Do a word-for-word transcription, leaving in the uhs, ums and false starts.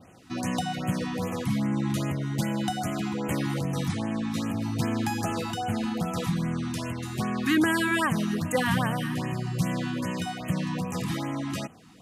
Be my ride or die.